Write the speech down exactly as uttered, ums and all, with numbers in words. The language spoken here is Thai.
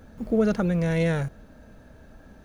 กูว่าจะทำยังไงอ่ะ